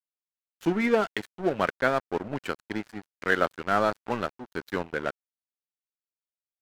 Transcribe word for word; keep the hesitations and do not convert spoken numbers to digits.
Su vida estuvo marcada por muchas crisis relacionadas con la sucesión de la